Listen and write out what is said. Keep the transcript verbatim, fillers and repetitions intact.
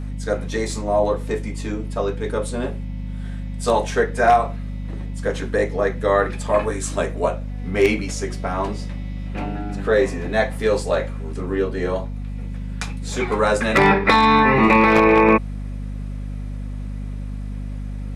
It's got the Jason Lawler fifty-two tele pickups in it. It's all tricked out. It's got your Bakelite guard. Guitar weighs like what, maybe six pounds. It's crazy. The neck feels like the real deal. Super resonant.